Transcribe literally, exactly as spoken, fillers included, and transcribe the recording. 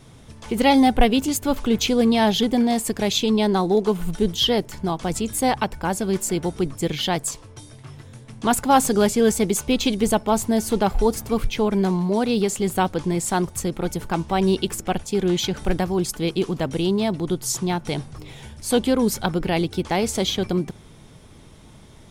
Федеральное правительство включило неожиданное сокращение налогов в бюджет, но оппозиция отказывается его поддержать. Москва согласилась обеспечить безопасное судоходство в Черном море, если западные санкции против компаний, экспортирующих продовольствие и удобрения, будут сняты. Сокирус обыграли Китай со счетом